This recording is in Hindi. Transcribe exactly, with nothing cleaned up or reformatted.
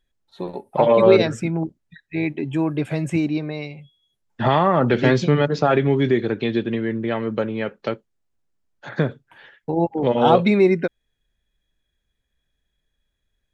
सो आपकी कोई और ऐसी मूवी जो डिफेंस एरिया में हाँ, डिफेंस देखी? में मैंने सारी मूवी देख रखी है जितनी भी इंडिया में बनी है अब तक। ओ, आप और भी मेरी तरह।